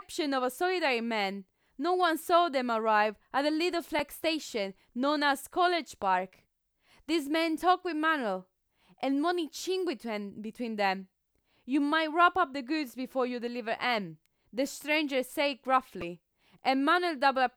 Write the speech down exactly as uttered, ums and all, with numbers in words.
reception of a solitary man. No one saw them arrive at the little flag station known as College Park. These men talked with Manuel, and money chinked between, between them. "You might wrap up the goods before you deliver 'em," the stranger said gruffly, and Manuel doubled up